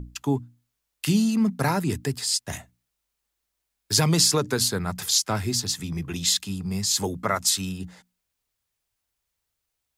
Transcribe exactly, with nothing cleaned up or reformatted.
kým právě teď jste. Zamyslete se nad vztahy se svými blízkými, svou prací